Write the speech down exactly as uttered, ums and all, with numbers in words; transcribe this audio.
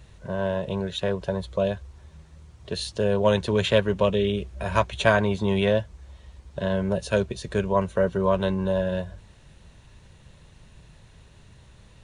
uh, English table tennis player. Just uh, wanting to wish everybody a happy Chinese New Year. Um, let's hope it's a good one for everyone, and uh,